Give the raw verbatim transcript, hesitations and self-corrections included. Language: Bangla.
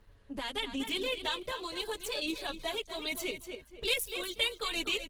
দাদা ডিজেলের দামটা মনে হচ্ছে এই সপ্তাহে কমেছে, প্লিজ ফুল ট্যাঙ্ক করে দিন।